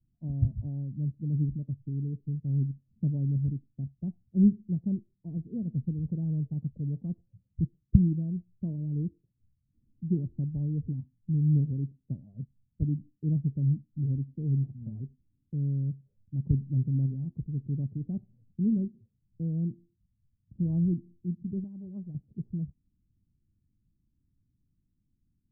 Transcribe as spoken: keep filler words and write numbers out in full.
a, a, nem tudom, az útnak a szélét, mint ahogy tavaly Mohoric tette. Amúgy nekem az érdekesebb, amikor elmondták a komokat, hogy Steven tavaly előtt gyorsabban jött le, mint Mohoric tavaly. Pedig én azt hittem Mohorictól, hogy meghal. Ö, meg hogy nem tudom, magjának, hogy ezek a rakétát. Mindegy. Ö, szóval, hogy itt igazából az lesz, és